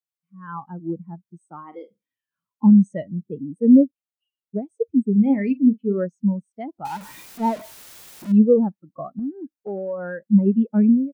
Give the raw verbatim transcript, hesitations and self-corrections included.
how I would have decided on certain things. And there's recipes in there, even if you're a small stepper, that you will have forgotten or maybe only a